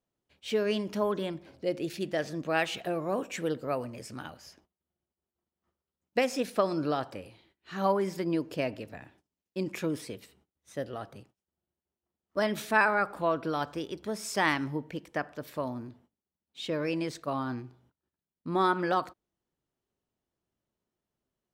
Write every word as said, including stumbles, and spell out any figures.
Shireen told him that if he doesn't brush, a roach will grow in his mouth. Bessie phoned Lottie. How is the new caregiver? Intrusive, said Lottie. When Farah called Lottie, it was Sam who picked up the phone. Shireen is gone. Mom locked